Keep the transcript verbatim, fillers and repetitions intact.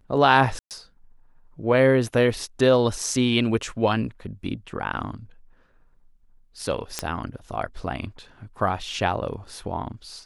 Alas, where is there still a sea in which one could be drowned? So soundeth our plaint across shallow swamps